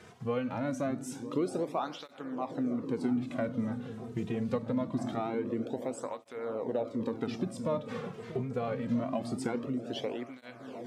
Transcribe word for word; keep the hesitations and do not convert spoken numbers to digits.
Wir wollen einerseits größere Veranstaltungen machen mit Persönlichkeiten wie dem Doktor Markus Krall, dem Professor Otte oder auch dem Doktor Spitzbart, um da eben auf sozialpolitischer Ebene